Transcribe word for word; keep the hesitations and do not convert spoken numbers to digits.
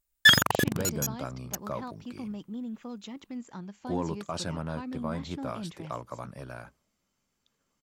Weigandangin kaupunkiin. Kuollut asema näytti vain hitaasti alkavan elää.